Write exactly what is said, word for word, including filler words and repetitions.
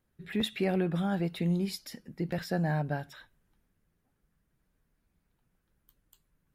De plus, Pierre Lebrun avait une liste des personnes à abattre.